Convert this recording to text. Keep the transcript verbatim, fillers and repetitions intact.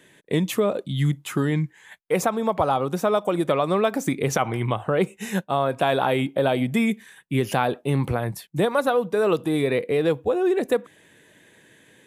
Intrauterine, esa misma palabra. Usted sabe la cual yo estoy hablando, ¿verdad? Que sí, esa misma, right? Uh, está el, el I U D y está el implant. Déjenme saber ustedes los tigres. Eh, después de oír este